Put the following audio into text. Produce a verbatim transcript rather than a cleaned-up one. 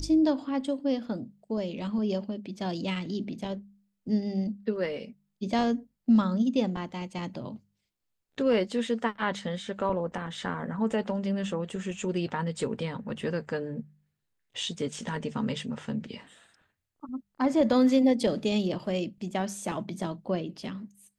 新的话就会很贵，然后也会比较压抑，比较嗯，对比较忙一点吧，大家都。对，就是大城市高楼大厦，然后在东京的时候就是住的一般的酒店，我觉得跟世界其他地方没什么分别。而且东京的酒店也会比较小，比较贵，这样子。